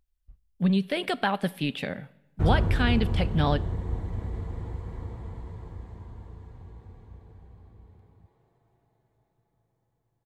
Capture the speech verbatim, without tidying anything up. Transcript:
When you think about the future, what kind of technology